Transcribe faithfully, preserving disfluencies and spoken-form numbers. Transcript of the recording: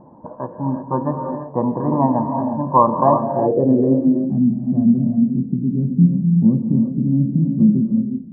Construction project tendering and construction contracts, data analysis and standard specification, post estimation, project